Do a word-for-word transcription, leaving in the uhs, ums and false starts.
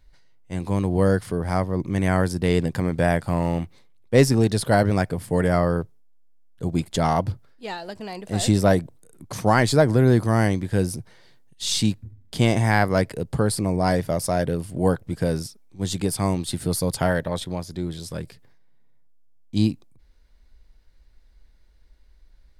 and going to work for however many hours a day, and then coming back home, basically describing like a forty hour a week job. Yeah, like a nine to five. And she's like crying. She's like literally crying because she can't have like a personal life outside of work, because when she gets home, she feels so tired. All she wants to do is just like eat,